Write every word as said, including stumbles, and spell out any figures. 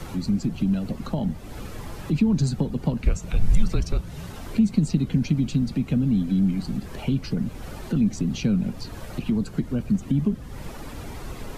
musings at gmail dot com. If you want to support the podcast and newsletter, please consider contributing to become an E V Musings patron. The link's in the show notes. If you want a quick reference ebook,